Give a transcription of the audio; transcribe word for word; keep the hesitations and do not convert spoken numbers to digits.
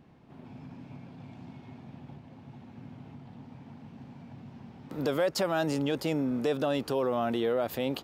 The veterans in Newton, they've done it all around here, I think.